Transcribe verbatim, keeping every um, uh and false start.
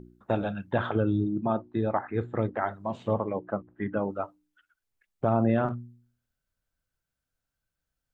مثلا الدخل المادي راح يفرق عن مصر لو كنت في دولة ثانية.